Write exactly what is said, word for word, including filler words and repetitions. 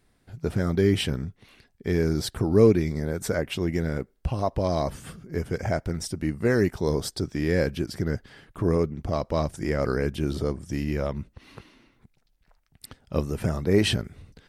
the foundation is corroding, and it's actually going to pop off. If it happens to be very close to the edge, it's going to corrode and pop off the outer edges of the um, of the foundation.